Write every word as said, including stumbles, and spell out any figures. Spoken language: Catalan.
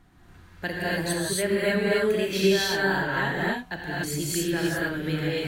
perquè les podem veure créixer ara, a principis del renovament.